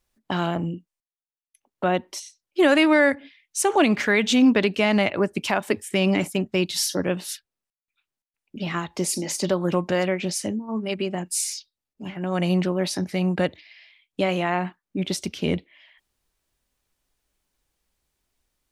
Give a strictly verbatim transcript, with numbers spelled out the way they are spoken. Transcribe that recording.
Um, but, you know, they were somewhat encouraging. But again, with the Catholic thing, I think they just sort of, yeah, dismissed it a little bit or just said, well, maybe that's, I don't know, an angel or something. But yeah, yeah, you're just a kid.